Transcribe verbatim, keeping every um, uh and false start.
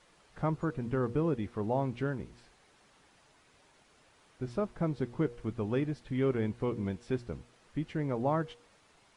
Comfort and durability for long journeys. The S U V comes equipped with the latest Toyota infotainment system, featuring a large